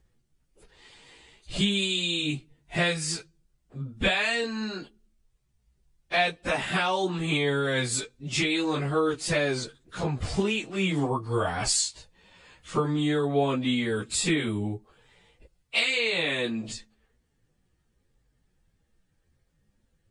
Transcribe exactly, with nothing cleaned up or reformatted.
He has been at the helm here as Jalen Hurts has completely regressed from year one to year two. And